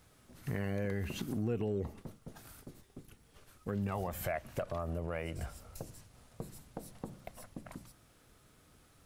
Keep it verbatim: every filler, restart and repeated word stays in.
There's little or no effect on the rate.